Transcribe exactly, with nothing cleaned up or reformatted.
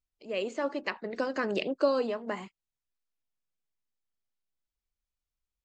Vậy sau khi tập mình có cần giãn cơ gì không bà?